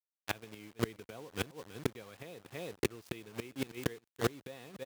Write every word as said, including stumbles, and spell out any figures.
avenue tree development to go ahead. ahead. It'll see the median tree band